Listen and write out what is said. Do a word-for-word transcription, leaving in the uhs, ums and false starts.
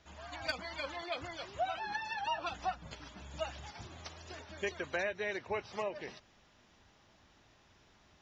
Picked a bad day to quit smoking.